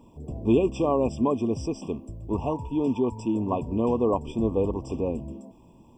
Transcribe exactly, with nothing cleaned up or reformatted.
The H R S modular system will help you and your team like no other option available today.